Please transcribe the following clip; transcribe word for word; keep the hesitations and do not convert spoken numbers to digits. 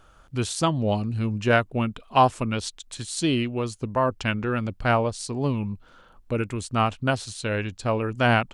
The someone whom Jack went oftenest to see was the bartender in the Palace Saloon, but it was not necessary to tell her that,